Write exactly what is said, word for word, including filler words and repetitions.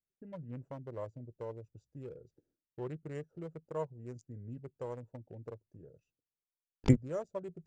die miljoen van belastingbetalers bestee is, word die projek glo vertraag weens die nie betaling van kontrakteurs. Die idea sal die